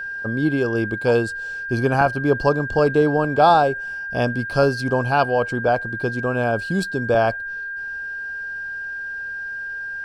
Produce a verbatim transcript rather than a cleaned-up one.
immediately because he's going to have to be a plug-and-play day one guy. And because you don't have Autry back and because you don't have Houston back,